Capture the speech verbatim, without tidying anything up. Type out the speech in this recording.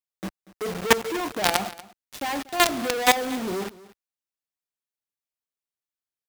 उद्देश्यों का साकार जवाब हो